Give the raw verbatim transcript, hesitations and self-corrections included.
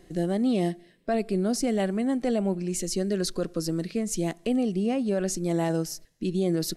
ciudadanía para que no se alarmen ante la movilización de los cuerpos de emergencia en el día y horas señalados, pidiendo a su